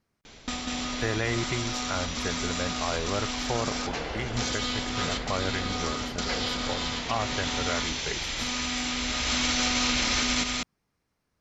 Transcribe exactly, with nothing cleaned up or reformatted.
Ladies and gentlemen, I work for would be interested in acquiring your service on a temporary basis.